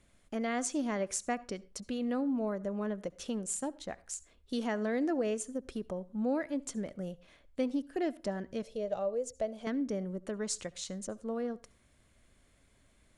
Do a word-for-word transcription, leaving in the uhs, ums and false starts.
And as he had expected to be no more than one of the king's subjects, he had learned the ways of the people more intimately than he could have done if he had always been hemmed in with the restrictions of loyalty.